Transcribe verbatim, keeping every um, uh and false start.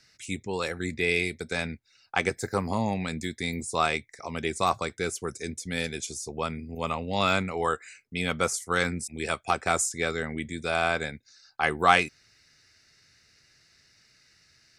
people every day, but then I get to come home and do things like on my days off like this, where it's intimate. It's just a one one-on-one, or me and my best friends, we have podcasts together and we do that. And I write.